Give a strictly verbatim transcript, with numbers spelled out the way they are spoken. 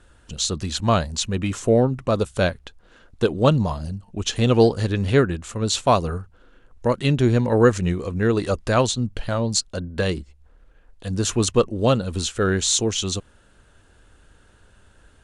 of these minds may be formed by the fact that one mine, which Hannibal had inherited from his father, brought into him a revenue of nearly a thousand pounds a day, and this was but one of his various sources of